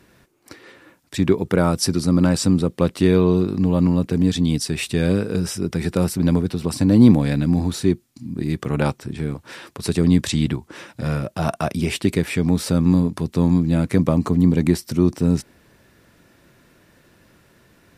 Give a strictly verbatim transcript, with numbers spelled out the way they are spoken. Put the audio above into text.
přijdu o práci, to znamená, že jsem zaplatil nula nula téměř nic ještě, takže ta nemovitost vlastně není moje, nemohu si ji prodat, že jo. V podstatě o ní přijdu. A, a ještě ke všemu jsem potom v nějakém bankovním registru ten